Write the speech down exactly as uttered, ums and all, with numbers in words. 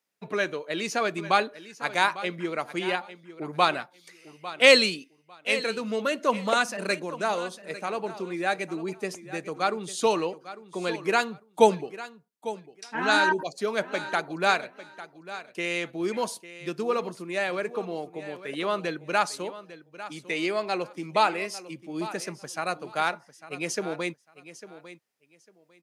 completo. Elizabeth Timbal, acá en Biografía Urbana. Eli, entre tus momentos más recordados está la oportunidad que tuviste de tocar un solo con el Gran Combo. Una agrupación espectacular que pudimos, yo tuve la oportunidad de ver cómo, cómo te llevan del brazo y te llevan a los timbales y pudiste empezar a tocar en ese momento.